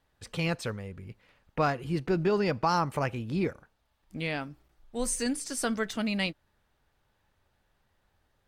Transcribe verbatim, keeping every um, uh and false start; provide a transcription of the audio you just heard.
cancer maybe, but he's been building a bomb for like a year. Yeah. Well, since December twenty nineteen,